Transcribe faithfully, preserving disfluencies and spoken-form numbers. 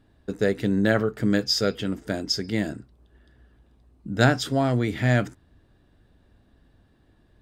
that they can never commit such an offense again. That's why we have